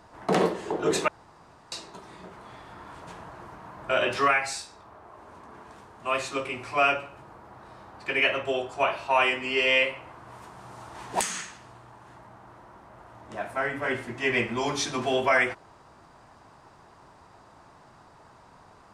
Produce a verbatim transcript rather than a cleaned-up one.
Looks at a dress, nice looking club. It's going to get the ball quite high in the air. Yeah, very, very forgiving. Launching the ball very